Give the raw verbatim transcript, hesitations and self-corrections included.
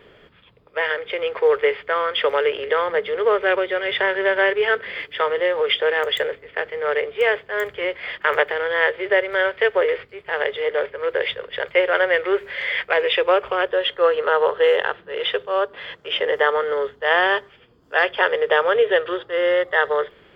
و همچنین کردستان، شمال ایلام و جنوب آذربایجان شرقی و غربی هم شامل هشدار هواشناسی سطح نارنجی هستند که هموطنان عزیز در این مناطق بایستی توجه لازم رو داشته باشند. تهران هم امروز وزش باد خواهد داشت، گاهی مواقع افزایش باد، بیشتر دمان نوزده و کمین دمان نیز امروز به دوازده